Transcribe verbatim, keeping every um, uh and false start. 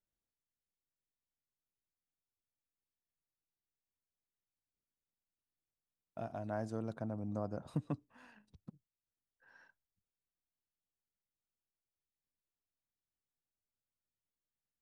أ- انا عايز اقول لك انا من النوع ده.